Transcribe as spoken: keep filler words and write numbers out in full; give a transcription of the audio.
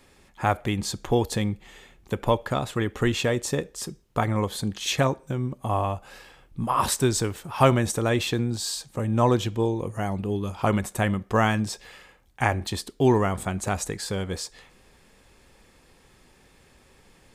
have been supporting the podcast. Really appreciate it. Bang and Olufsen Cheltenham are masters of home installations, very knowledgeable around all the home entertainment brands, and just all around fantastic service.